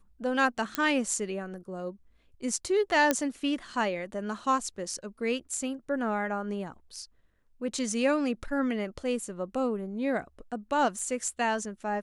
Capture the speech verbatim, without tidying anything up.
though not the highest city on the globe, is two thousand feet higher than the Hospice of Great Saint Bernard on the Alps, which is the only permanent place of abode in Europe above six thousand five